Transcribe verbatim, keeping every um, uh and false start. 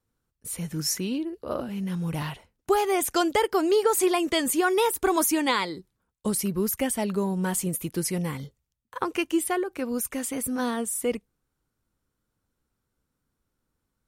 ¿Seducir o enamorar? Puedes contar conmigo si la intención es promocional. O si buscas algo más institucional. Aunque quizá lo que buscas es más cercano.